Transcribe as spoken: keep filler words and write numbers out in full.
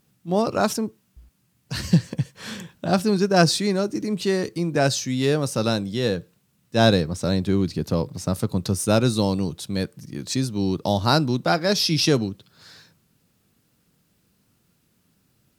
ما رفتیم رفتیم اونجا دستشویی اینا، دیدیم که این دستشویی مثلا یه دره مثلا اینطوری بود که تا مثلا فکر کن تا سر زانوت چیز بود، آهن بود، بقیه شیشه بود.